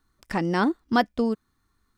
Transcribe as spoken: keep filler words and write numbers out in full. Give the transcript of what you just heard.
ಖನ್ನಾ ಮತ್ತು